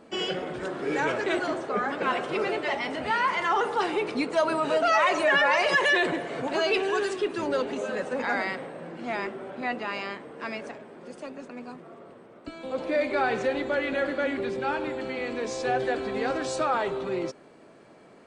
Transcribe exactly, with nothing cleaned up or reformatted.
That was a little scar. Oh my god, I came in at the end of that and I was like... You thought we were really arguing, right? we'll, like, keep, we'll just keep doing little pieces of this. Alright. Here. Here, Diane. I mean, sorry. Just take this, let me go. Okay, guys, anybody and everybody who does not need to be in this set, up to the other side, please.